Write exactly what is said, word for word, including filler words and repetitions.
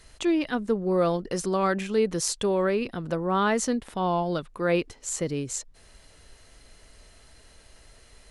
history of the world is largely the story of the rise and fall of great cities.